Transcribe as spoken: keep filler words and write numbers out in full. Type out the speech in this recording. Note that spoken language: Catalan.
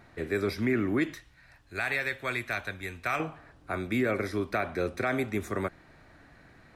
de dos mil vuit, l'àrea de qualitat ambiental envia el resultat del tràmit d'informació